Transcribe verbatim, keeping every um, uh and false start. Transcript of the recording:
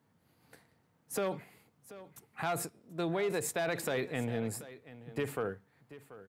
So, so how the way that static site engines differ